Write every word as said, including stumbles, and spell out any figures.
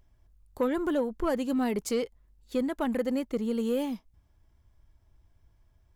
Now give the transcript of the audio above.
குழம்புல உப்பு அதிகமாயிடுச்சு, என்ன பண்றதுனே தெரியலையே.